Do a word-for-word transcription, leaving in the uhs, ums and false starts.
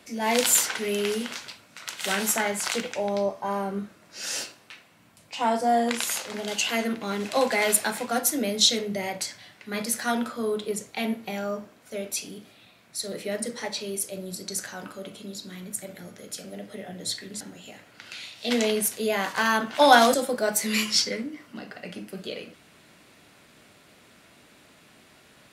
light grey one size fit all um trousers. I'm gonna try them on. Oh guys, I forgot to mention that my discount code is N L thirty, so if you want to purchase and use the discount code, you can use mine. It's N L thirty. I'm gonna put it on the screen somewhere here. Anyways, yeah, um oh, I also forgot to mention, oh my god, I keep forgetting,